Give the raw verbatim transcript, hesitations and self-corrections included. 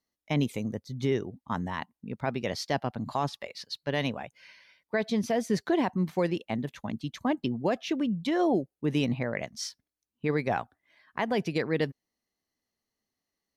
anything that's due on that. You'll probably get a step up in cost basis. But anyway, Gretchen says this could happen before the end of twenty twenty. What should we do with the inheritance? Here we go. I'd like to get rid of